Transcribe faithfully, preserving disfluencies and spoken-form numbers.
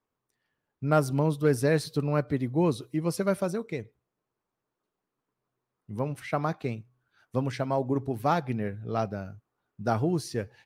nas mãos do exército não é perigoso? E você vai fazer o quê? Vamos chamar quem? Vamos chamar o grupo Wagner, lá da, da Rússia,